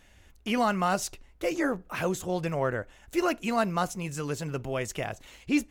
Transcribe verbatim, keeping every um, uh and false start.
Elon Musk, get your household in order. I feel like Elon Musk needs to listen to the Boys Cast. He's